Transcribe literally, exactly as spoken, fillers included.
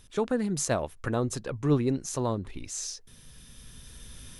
Chopin himself pronounced it a brilliant salon piece.